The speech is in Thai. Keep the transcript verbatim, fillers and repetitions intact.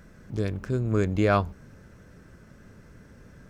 เดือนครึ่งหมื่นเดียว